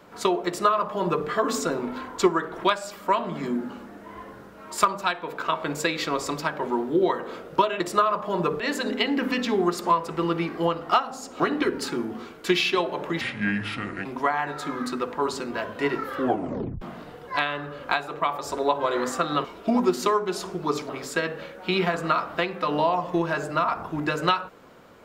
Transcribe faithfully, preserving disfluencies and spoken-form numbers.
So it's not upon the person to request from you some type of compensation or some type of reward, but it's not upon the, it is an individual responsibility on us rendered to, to show appreciation and gratitude to the person that did it for you. And as the Prophet ﷺ, who the service who was, he said, he has not thanked Allah who has not, who does not